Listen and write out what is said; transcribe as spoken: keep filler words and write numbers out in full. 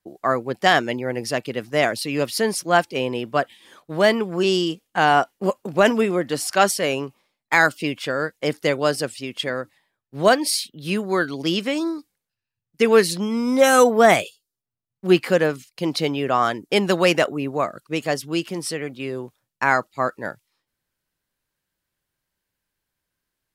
are with them, and you're an executive there. So you have since left A and E. But when we uh, w- when we were discussing our future, if there was a future, once you were leaving, there was no way we could have continued on in the way that we work, because we considered you our partner.